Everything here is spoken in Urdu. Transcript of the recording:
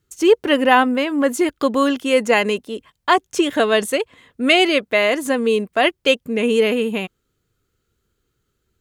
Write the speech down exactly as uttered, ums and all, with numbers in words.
سی پروگرام میں مجھے قبول کیے جانے کی اچھی خبر سے میرے پیر زمین پر ٹک نہیں رہے ہیں۔